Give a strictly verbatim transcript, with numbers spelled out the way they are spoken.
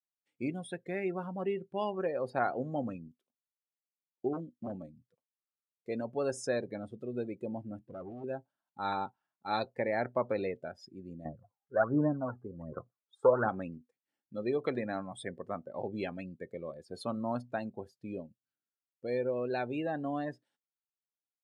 y no sé qué, y vas a morir pobre. O sea, un momento, un momento. Que no puede ser que nosotros dediquemos nuestra vida a, a crear papeletas y dinero. La vida no es dinero, solamente. No digo que el dinero no sea importante, obviamente que lo es, eso no está en cuestión. Pero la vida no es